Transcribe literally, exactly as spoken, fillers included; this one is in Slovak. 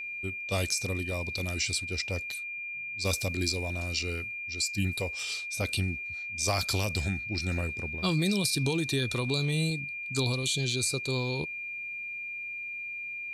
tá extraliga alebo tá najvyššia súťaž tak zastabilizovaná, že, že s týmto, s takým základom už nemajú problém. No, v minulosti boli tie problémy dlhoročne, že sa to